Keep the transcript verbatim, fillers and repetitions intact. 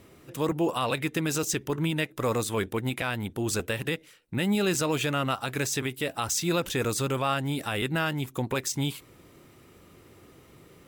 Tvorbu a legitimizaci podmínek pro rozvoj podnikání pouze tehdy, není-li založena na agresivitě a síle při rozhodování a jednání v komplexních